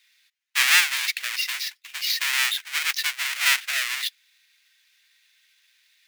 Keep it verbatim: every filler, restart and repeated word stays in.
In all these cases, he seems relatively unfazed.